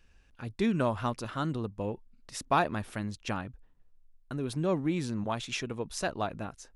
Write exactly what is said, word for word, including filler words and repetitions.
I do know how to handle a boat, despite my friend's jibe, and there was no reason why she should have upset like that.